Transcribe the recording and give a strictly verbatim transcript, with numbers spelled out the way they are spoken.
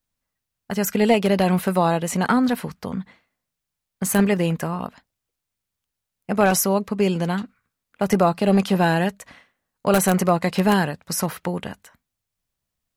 Att jag skulle lägga det där hon förvarade sina andra foton. Men sen blev det inte av. Jag bara såg på bilderna, la tillbaka dem i kuvertet och la sen tillbaka kuvertet på soffbordet.